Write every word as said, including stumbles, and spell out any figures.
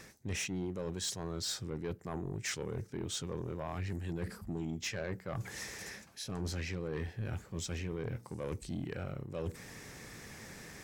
dnešní velvyslanec ve Vietnamu, člověk, který se velmi vážím, Hynek Kmoníček, a jsme nám zažili jako, zažili jako velký, velký